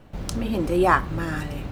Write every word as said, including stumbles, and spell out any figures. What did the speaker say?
ไม่เห็นจะอยากมาเลย